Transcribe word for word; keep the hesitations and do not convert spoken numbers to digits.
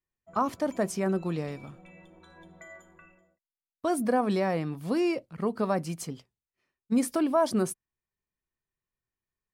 Автор Татьяна Гуляева. Поздравляем! Вы руководитель. Не столь важно,